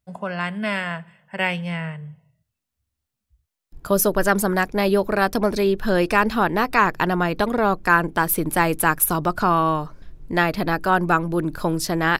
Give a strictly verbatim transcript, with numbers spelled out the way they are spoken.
มงคลล้านนารายงานโฆษกประจำสำนักนายกรัฐมนตรีเผยการถอดหน้ากากอนามัยต้องรอการตัดสินใจจากสบค.นายธนากร บางบุญคงชนะ